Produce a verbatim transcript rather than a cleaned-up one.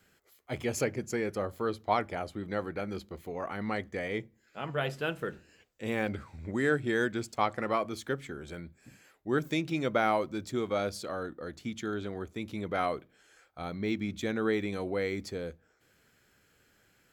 I guess I could say it's our first podcast. We've never done this before. I'm Mike Day. I'm Bryce Dunford. And we're here just talking about the scriptures. And we're thinking about, the two of us are, are teachers, and we're thinking about uh, maybe generating a way to